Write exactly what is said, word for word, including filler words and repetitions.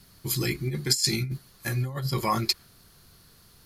of Lake Nipissing and north of Ontario.